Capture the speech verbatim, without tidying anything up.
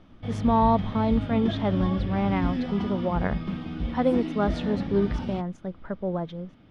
The small, pine-fringed headlands ran out into the water, cutting its lustrous blue expanse like purple wedges.